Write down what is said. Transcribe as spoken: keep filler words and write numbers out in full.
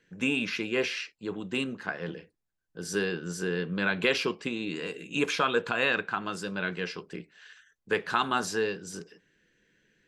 די שיש יהודים כאלה. זה, זה מרגש אותי, אי אפשר לתאר כמה זה מרגש אותי, וכמה זה, זה